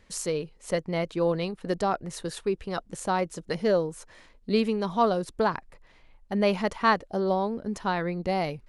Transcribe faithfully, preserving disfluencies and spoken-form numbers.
See, said Ned, yawning, for the darkness was sweeping up the sides of the hills, leaving the hollows black, and they had had a long and tiring day.